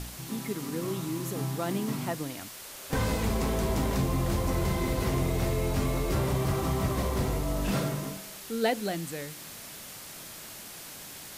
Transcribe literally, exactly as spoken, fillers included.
He could really use a running headlamp. Lead Lenser.